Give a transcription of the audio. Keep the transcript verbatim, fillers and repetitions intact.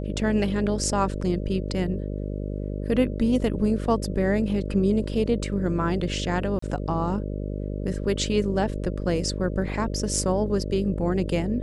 He turned the handle softly and peeped in. Could it be that Wingfold's bearing had communicated to her mind a shadow of the awe with which he had left the place where perhaps a soul was being born again?